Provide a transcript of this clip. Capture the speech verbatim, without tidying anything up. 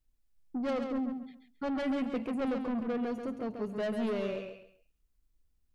Yo con, con decirte que solo compro los totopos de así de